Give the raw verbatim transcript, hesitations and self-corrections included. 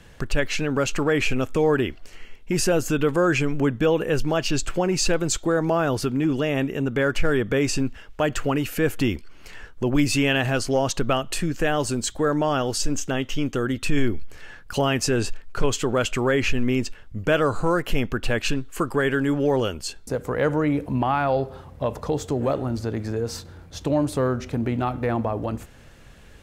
Protection and Restoration Authority. He says the diversion would build as much as twenty-seven square miles of new land in the Barataria Basin by twenty fifty. Louisiana has lost about two thousand square miles since nineteen thirty-two. Klein says coastal restoration means better hurricane protection for greater New Orleans. That for every mile of coastal wetlands that exists, storm surge can be knocked down by one.